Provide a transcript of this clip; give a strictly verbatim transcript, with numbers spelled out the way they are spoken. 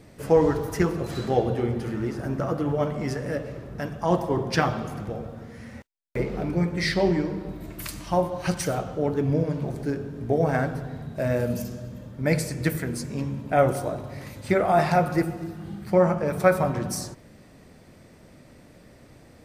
Forward tilt of the ball during the release, and the other one is a, an outward jump of the ball. Okay, I'm going to show you how hatra, or the movement of the bow hand, um, makes the difference in aeroflight. Here I have the four, uh, five hundreds.